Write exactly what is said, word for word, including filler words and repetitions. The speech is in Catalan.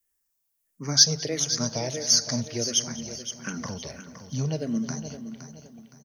Va ser tres vegades campió d'Espanya en ruta i una de muntanya.